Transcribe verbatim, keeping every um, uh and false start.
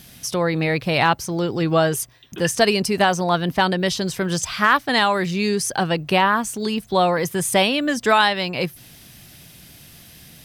story, Mary Kay, absolutely was. The study in two thousand eleven found emissions from just half an hour's use of a gas leaf blower is the same as driving a